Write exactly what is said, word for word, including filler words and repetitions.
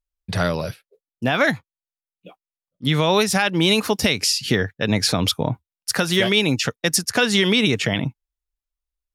entire life? Never. No. You've always had meaningful takes here at Nick's Film School. It's because of your yeah. meaning. Tra- it's it's because of your media training.